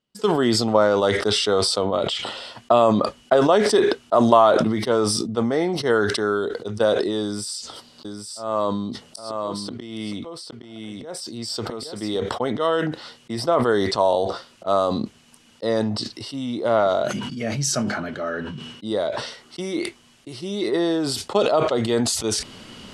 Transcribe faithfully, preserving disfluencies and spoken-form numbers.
the reason why I like this show so much. Um, I liked it a lot because the main character that is is um, supposed um, to be supposed to be yes he's supposed to be a point guard. He's not very tall. Um, and he uh, yeah he's some kind of guard. Yeah, he he is put up against this